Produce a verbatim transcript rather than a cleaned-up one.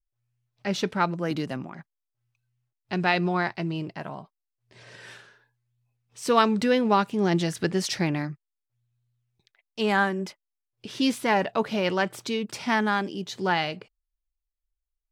I should probably do them more. And by more, I mean at all. So I'm doing walking lunges with this trainer. And he said, okay, let's do ten on each leg.